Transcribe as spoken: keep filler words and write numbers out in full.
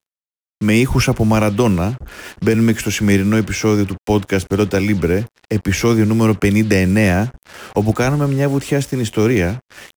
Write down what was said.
Με ήχους από Μαραντόνα μπαίνουμε και στο σημερινό επεισόδιο του podcast Pelota Libre, επεισόδιο νούμερο πενήντα εννέα, όπου κάνουμε μια βουτιά στην ιστορία